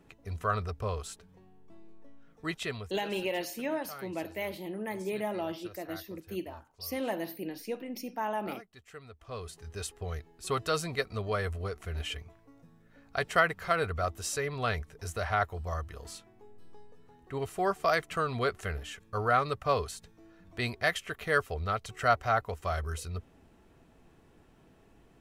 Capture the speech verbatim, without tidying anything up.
in front of the post. La migració es converteix en una llera lògica de sortida, sent la destinació principal a Met. I like to trim the post at this point, so it doesn't get in the way of whip finishing. I try to cut it about the same length as the hackle barbules. Do a four or five turn whip finish around the post, being extra careful not to trap hackle fibers in the